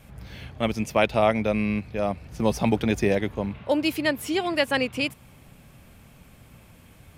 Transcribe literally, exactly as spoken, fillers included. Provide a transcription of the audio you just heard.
Und dann bis in zwei Tagen dann, ja, sind wir aus Hamburg dann jetzt hierher gekommen. Um die Finanzierung der Sanität